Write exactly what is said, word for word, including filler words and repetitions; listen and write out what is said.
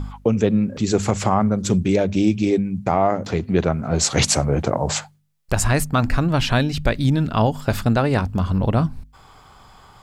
Und wenn diese Verfahren dann zum B A G gehen, da treten wir dann als Rechtsanwälte auf. Das heißt, man kann wahrscheinlich bei Ihnen auch Referendariat machen, oder?